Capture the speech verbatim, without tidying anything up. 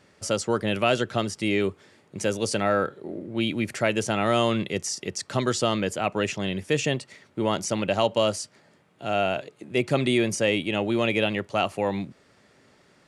process work. An advisor comes to you and says, listen, our we, we've tried this on our own. It's it's cumbersome. It's operationally inefficient. We want someone to help us. Uh, they come to you and say, you know, we want to get on your platform.